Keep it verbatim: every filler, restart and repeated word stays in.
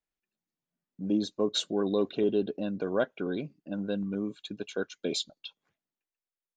These books were located in the rectory and then moved to the church basement.